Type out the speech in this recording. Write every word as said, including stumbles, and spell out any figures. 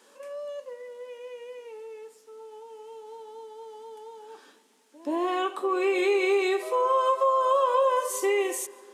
per cui